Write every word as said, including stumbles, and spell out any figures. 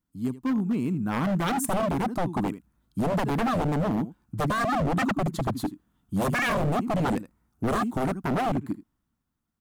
எப்பவுமே நான் தான் சிலிண்டரை தூக்குவேன். இந்த தடவை என்னமோ திடீர்னு முதுகு பிடிச்சுக்கிச்சு. எதனாலுமே புரியல. ஒரே குழப்பமா இருக்கு.